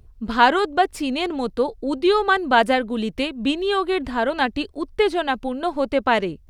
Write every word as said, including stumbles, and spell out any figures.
ভারত বা চীনের মতো উদীয়মান বাজারগুলিতে বিনিয়োগের ধারণাটি উত্তেজনাপূর্ণ হতে পারে।